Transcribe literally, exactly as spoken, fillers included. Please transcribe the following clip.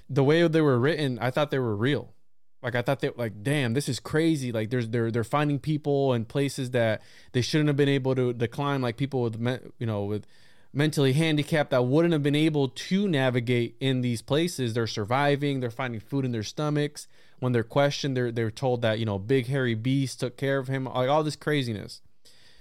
the way they were written, I thought they were real. Like, I thought they like, damn, this is crazy. Like, there's they're they're finding people in places that they shouldn't have been able to, to climb. Like people with, you know, with mentally handicapped that wouldn't have been able to navigate in these places. They're surviving. They're finding food in their stomachs. When they're questioned, they're they're told that, you know, big hairy beast took care of him. Like all this craziness.